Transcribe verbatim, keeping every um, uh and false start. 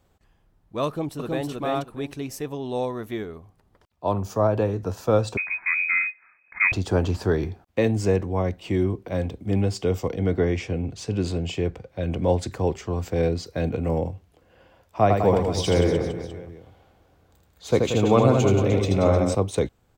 Welcome to Welcome the Benchmark to the Weekly Civil Law Review. On Friday, the first of twenty twenty-three, N Z Y Q and Minister for Immigration, Citizenship and Multicultural Affairs and Anor. High Court of Australia. Section one hundred eighty-nine, subsection